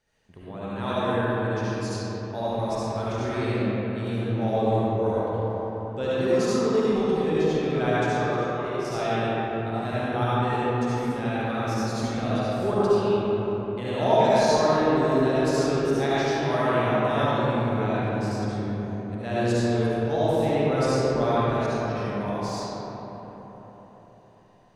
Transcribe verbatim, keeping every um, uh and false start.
One now there are conventions all across the country and even all over the world. But it was a really cool convention to go back to. I was really excited. I have not been to FanFest since two thousand fourteen. And it all got started with an episode that's actually already out now that you can go back and listen to. And that is with Hall of Fame wrestling broadcaster Jim Ross.